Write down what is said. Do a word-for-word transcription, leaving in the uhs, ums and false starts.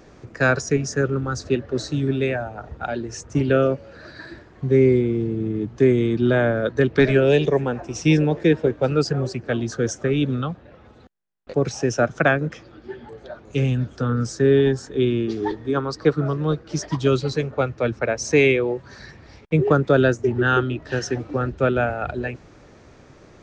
acercarse y ser lo más fiel posible a- al estilo de, de la, del periodo del romanticismo, que fue cuando se musicalizó este himno por César Frank. Entonces, eh, digamos que fuimos muy quisquillosos en cuanto al fraseo, en cuanto a las dinámicas, en cuanto a la, a la